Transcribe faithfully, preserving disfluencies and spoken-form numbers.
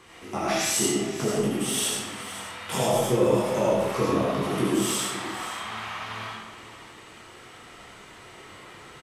Assez pour tous, transport hors commun pour tous.